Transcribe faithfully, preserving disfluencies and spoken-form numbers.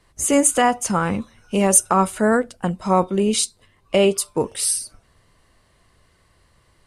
Since that time, he has authored and published eight books.